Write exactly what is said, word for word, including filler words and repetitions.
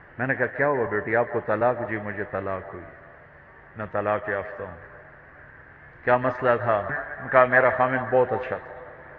मैंने कहा क्या हुआ बेटी, आपको तलाक? जी मुझे तलाक हुई, मैं तलाक याफ्ता हूं। क्या मसला था? कहा मेरा खामिन बहुत अच्छा था।